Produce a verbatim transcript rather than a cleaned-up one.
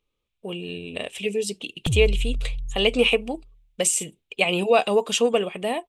والفليفرز الكتير اللي فيه خلتني احبه. بس يعني هو هو كشوربه لوحدها